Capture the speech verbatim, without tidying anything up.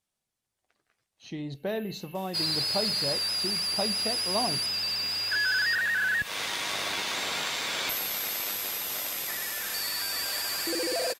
She is barely surviving the paycheck to paycheck life.